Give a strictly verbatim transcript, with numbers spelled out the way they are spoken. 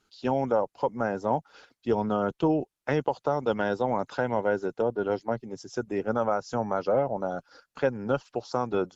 qui ont leur propre maison, puis on a un taux important de maisons en très mauvais état, de logements qui nécessitent des rénovations majeures. On a près de neuf pour cent de, du